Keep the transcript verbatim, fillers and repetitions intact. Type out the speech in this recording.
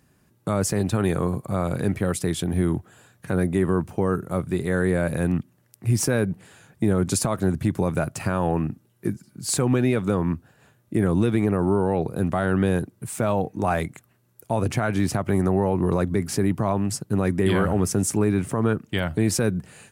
uh, San Antonio uh, N P R station who kind of gave a report of the area. And he said, you know, just talking to the people of that town, it, so many of them, you know, living in a rural environment felt like all the tragedies happening in the world were like big city problems and like they yeah. were almost insulated from it. Yeah. And he said